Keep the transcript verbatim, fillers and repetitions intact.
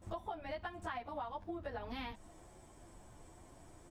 ก็คนไม่ได้ตั้งใจปะวะก็พูดไปแล้วไง